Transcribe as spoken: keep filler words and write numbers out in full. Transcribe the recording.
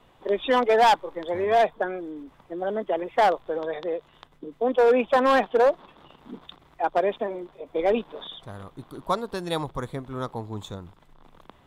impresión que da, porque en realidad están generalmente alejados, pero desde el punto de vista nuestro aparecen eh, pegaditos. Claro. ¿Y cuándo tendríamos, por ejemplo, una conjunción?